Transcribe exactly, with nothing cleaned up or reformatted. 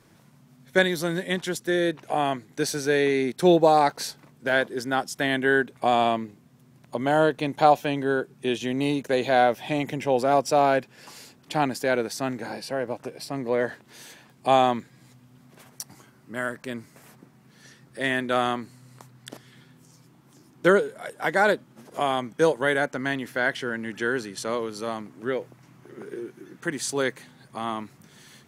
If anyone's interested, um, this is a toolbox that is not standard. Um, American Palfinger is unique. They have hand controls outside. I'm trying to stay out of the sun, guys. Sorry about the sun glare. Um, American. And um, there, I got it um, built right at the manufacturer in New Jersey, so it was um, real, pretty slick. Um,